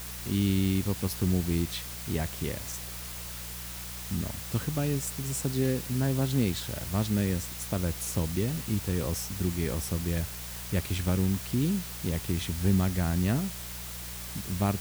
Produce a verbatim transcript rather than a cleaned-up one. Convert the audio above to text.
i po prostu mówić jak jest. No, to chyba jest w zasadzie najważniejsze. Ważne jest stawiać sobie i tej os- drugiej osobie jakieś warunki, jakieś wymagania. Warto